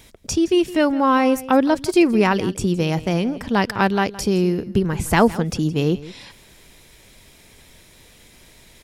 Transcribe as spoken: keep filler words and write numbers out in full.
T V film wise, I would love to do reality T V, I think. Like, I'd like to be myself on T V.